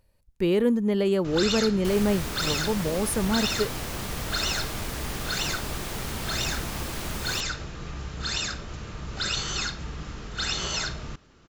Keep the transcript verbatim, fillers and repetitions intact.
பேருந்து நிலைய ஓய்வறை நிலைமை ரொம்ப மோசமா இருக்கு.